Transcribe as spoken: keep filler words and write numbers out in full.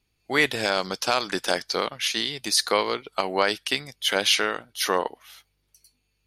With her metal detector she discovered a Viking treasure trove.